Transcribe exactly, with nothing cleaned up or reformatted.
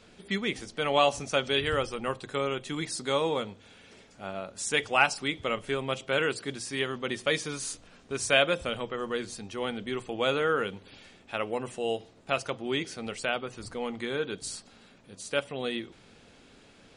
A few weeks. It's been a while since I've been here. I was in North Dakota two weeks ago and uh, sick last week, but I'm feeling much better. It's good to see everybody's faces this Sabbath. I hope everybody's enjoying the beautiful weather and had a wonderful past couple weeks, and their Sabbath is going good. It's it's definitely